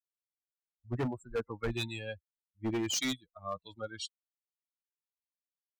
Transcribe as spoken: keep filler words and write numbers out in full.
bude musieť aj to vedenie vyriešiť a to sme riešili